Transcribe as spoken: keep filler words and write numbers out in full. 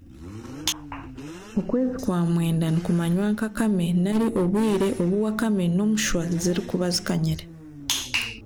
Okwezi kwa mwenda nkumanywa nka kame nari obwire obu wakame n'omushwa zirikubazikanyire.